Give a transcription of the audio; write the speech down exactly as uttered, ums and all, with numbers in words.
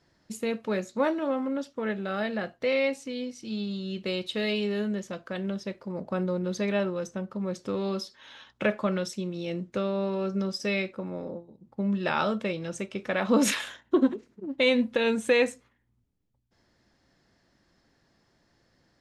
Dice, pues bueno, vámonos por el lado de la tesis y de hecho de ahí de donde sacan, no sé, como cuando uno se gradúa están como estos reconocimientos, no sé, como cum laude y no sé qué carajos. Entonces,